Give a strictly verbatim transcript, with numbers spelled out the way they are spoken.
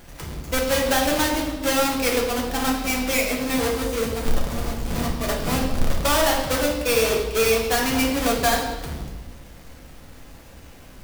Pues dando más difusión, que lo conozca más gente, es un negocio que es un corazón. Todas las cosas que, que están en ese local